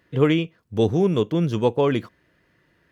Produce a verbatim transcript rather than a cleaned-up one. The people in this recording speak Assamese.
ধৰি বহু নতুন যুৱকৰ লিখন